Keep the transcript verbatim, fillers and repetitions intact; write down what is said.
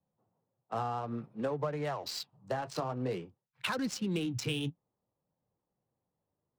Um, nobody else. That's on me. How does he maintain